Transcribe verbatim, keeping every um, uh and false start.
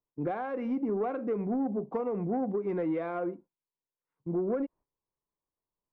ngaari yiɗi warde mbuubu kono mbuubu ina yaawi ngu woni